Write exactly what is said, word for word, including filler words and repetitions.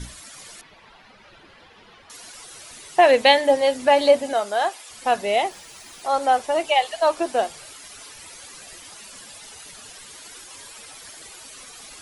Tabii benden ezberledin onu. Tabii. Ondan sonra geldin okudun.